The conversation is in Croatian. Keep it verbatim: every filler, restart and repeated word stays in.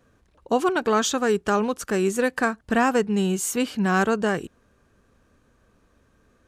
Ovo naglašava i talmudska izreka pravedni iz svih naroda